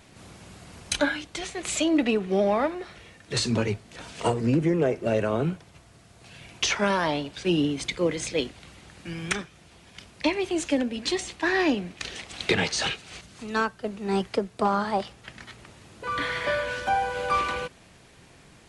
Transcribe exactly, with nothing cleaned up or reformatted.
Oh, it doesn't seem to be warm. Listen, buddy, I'll leave your nightlight on. Try, please, to go to sleep. Mm-hmm. Everything's gonna be just fine. Good night, son. Not good night, goodbye.